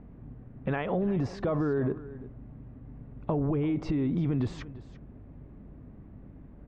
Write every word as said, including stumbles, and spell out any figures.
And I only discovered a way to even describe